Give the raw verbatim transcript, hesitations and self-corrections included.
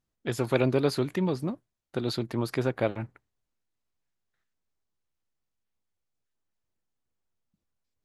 Esos fueron de los últimos, ¿no? De los últimos que sacaron.